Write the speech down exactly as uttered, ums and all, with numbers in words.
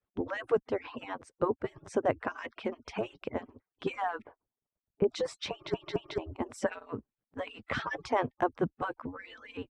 live with their hands open so that God can take and give. It just changes, changing. And so the content of the book really